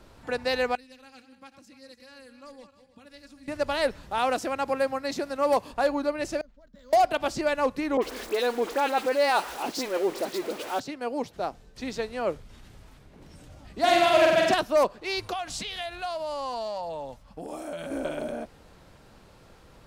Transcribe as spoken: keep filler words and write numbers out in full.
Prender el barril de Gragas, no impacta si quiere quedar el lobo. Parece que es suficiente para él. Ahora se van a por Lemon Nation de nuevo. Ahí Wildomine se ve fuerte. Otra pasiva de Nautilus. Quieren buscar la pelea. Así me gusta, chicos. Así me gusta. Sí, señor. Y ahí va con el pechazo. Y consigue el lobo. ¡Ué!